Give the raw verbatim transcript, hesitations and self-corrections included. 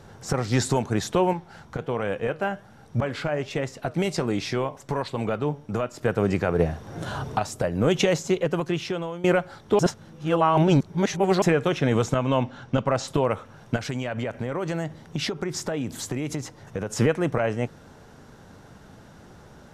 с Рождеством Христовым, которое эта большая часть отметила еще в прошлом году, двадцать пятого декабря. Остальной части этого крещенного мира тоже сосредоточенной в основном на просторах нашей необъятной Родины, еще предстоит встретить этот светлый праздник.